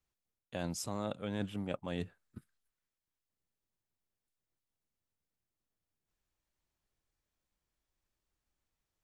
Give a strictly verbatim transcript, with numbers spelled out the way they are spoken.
Yani sana öneririm yapmayı.